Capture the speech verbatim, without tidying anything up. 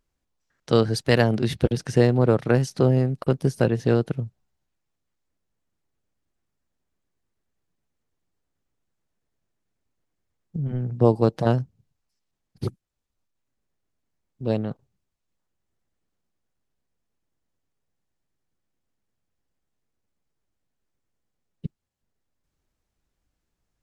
Todos esperando. Uy, pero es que se demoró resto en contestar ese otro. Mm, Bogotá. Bueno,